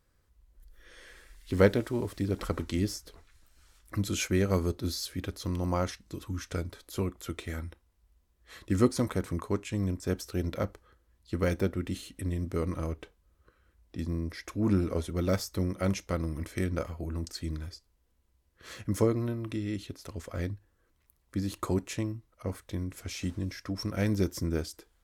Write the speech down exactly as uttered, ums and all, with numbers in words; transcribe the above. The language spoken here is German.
Je weiter du auf dieser Treppe gehst, umso schwerer wird es, wieder zum Normalzustand zurückzukehren. Die Wirksamkeit von Coaching nimmt selbstredend ab, je weiter du dich in den Burnout, diesen Strudel aus Überlastung, Anspannung und fehlender Erholung ziehen lässt. Im Folgenden gehe ich jetzt darauf ein, wie sich Coaching auf den verschiedenen Stufen einsetzen lässt,